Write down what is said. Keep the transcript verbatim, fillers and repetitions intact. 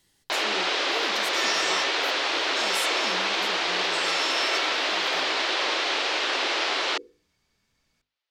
to really just keep alive. Because so many movies are